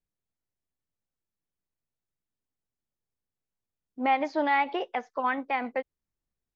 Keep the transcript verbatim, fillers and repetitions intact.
मैंने सुना है कि इस्कॉन टेम्पल